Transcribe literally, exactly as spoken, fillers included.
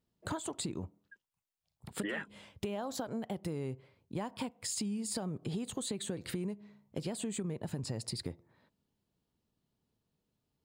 konstruktive. Fordi ja. det er jo sådan, at øh, jeg kan sige som heteroseksuel kvinde, at jeg synes jo, mænd er fantastiske.